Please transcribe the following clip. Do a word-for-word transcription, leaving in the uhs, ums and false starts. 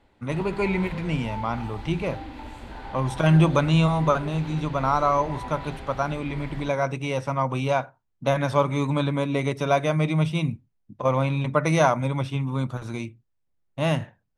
देखो भाई कोई लिमिट नहीं है, मान लो ठीक है, और उस टाइम जो बनी हो बनेगी, जो बना रहा हो उसका कुछ पता नहीं, वो लिमिट भी लगा दे कि ऐसा ना हो भैया डायनासोर के युग में ले लेके चला गया मेरी मशीन और वहीं निपट गया, मेरी मशीन भी वहीं फंस गई है।